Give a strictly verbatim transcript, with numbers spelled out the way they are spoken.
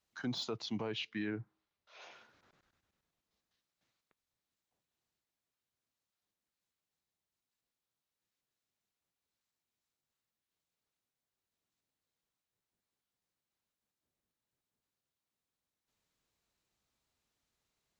Künstler zum Beispiel.